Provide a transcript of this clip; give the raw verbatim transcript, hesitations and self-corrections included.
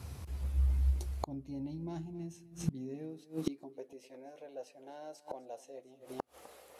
Contiene imágenes, videos y competiciones relacionadas con la serie.